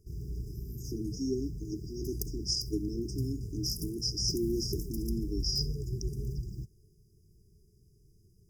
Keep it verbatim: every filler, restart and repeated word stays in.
From here, the pilot cuts the motor and starts a series of maneuvers.